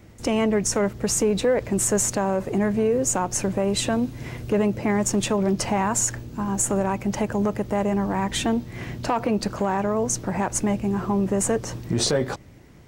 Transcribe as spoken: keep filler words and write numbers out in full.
Standard sort of procedure. It consists of interviews, observation, giving parents and children tasks uh, so that I can take a look at that interaction, talking to collaterals, perhaps making a home visit. You say